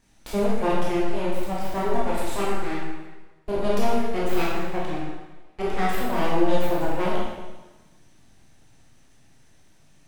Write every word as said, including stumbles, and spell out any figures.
Inflation is just from the best champagne. In India and South Africa, and cast away in the way.